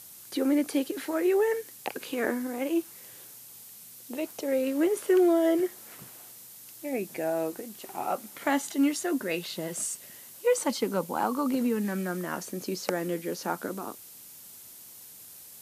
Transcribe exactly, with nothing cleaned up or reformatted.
Do you want me to take it for you, Win? Look here, ready? Victory. Winston won. There you go. Good job. Preston, you're so gracious. You're such a good boy. I'll go give you a num-num now since you surrendered your soccer ball.